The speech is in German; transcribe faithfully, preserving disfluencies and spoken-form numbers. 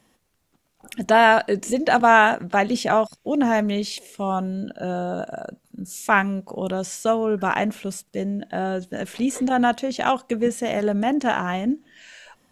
Da sind aber, weil ich auch unheimlich von äh, Funk oder Soul beeinflusst bin, äh, fließen da natürlich auch gewisse Elemente ein.